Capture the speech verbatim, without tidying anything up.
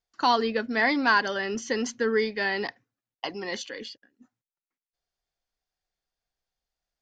colleague of Mary Matalin since the Reagan administration.